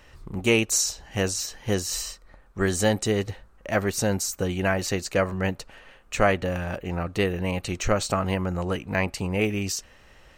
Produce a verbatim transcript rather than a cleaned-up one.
Gates has has resented ever since the United States government tried to, you know, did an antitrust on him in the late nineteen eighties.